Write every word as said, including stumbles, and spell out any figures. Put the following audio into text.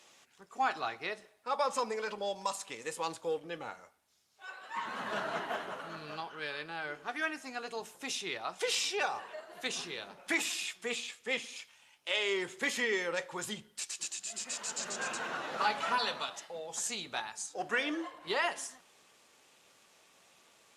I quite like it. How about something a little more musky? This one's called Nemo. mm, not really, no. Have you anything a little fishier? Fishier? Fishier. Fish, fish, fish. A fishy requisite. Like halibut or sea bass. Or bream? Yes.